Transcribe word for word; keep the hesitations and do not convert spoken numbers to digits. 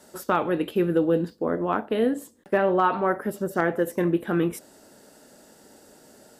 spot where the Cave of the Winds boardwalk is. I've got a lot more Christmas art that's going to be coming soon.